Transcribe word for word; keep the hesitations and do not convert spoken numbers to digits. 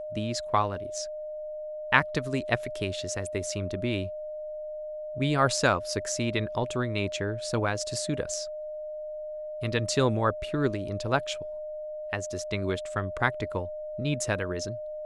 these qualities. Actively efficacious as they seem to be, we ourselves succeed in altering nature so as to suit us. And until more purely intellectual, as distinguished from practical, needs had arisen,